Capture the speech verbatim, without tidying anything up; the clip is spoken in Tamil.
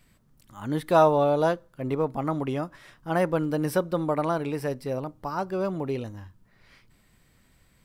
அனுஷ்காவால் கண்டிப்பாக பண்ண முடியும். ஆனால் இப்போ இந்த நிசப்தம் படம்லாம் ரிலீஸ் ஆச்சு, அதெல்லாம் பார்க்கவே முடியலைங்க.